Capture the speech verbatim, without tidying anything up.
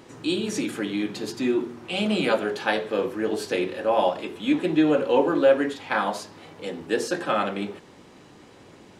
easy for you to do any other type of real estate at all. If you can do an over-leveraged house in this economy,